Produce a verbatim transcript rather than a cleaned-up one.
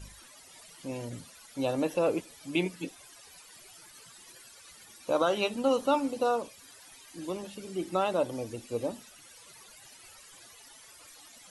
Hmm. Yani mesela üç, bin, ya ben yerinde olsam bir daha bunu bir şekilde ikna ederdim evdekileri.